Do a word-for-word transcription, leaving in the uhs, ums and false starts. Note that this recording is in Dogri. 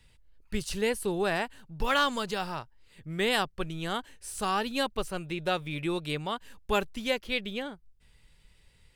पिछले सोहै बड़ा मजा हा। में अपनियां सारियां पसंदीदा वीडियो गेमां परतियै खेढियां।